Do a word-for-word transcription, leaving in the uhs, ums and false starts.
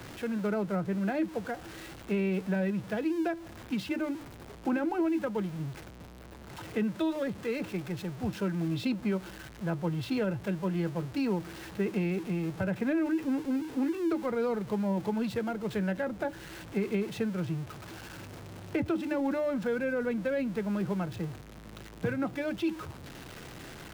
Yo en El Dorado trabajé en una época, eh, la de Vista Linda, hicieron una muy bonita policlínica. En todo este eje que se puso el municipio, la policía, ahora está el polideportivo, eh, eh, para generar un, un, un lindo corredor, como, como dice Marcos en la carta, eh, eh, Centro cinco. Esto se inauguró en febrero del veinte veinte, como dijo Marcelo, pero nos quedó chico.